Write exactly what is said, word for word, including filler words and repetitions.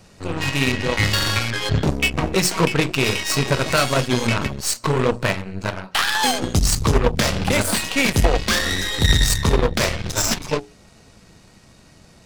e scoprì che si trattava di una scolopendra. Scolopendra. Che schifo! Scolopendra. Scol-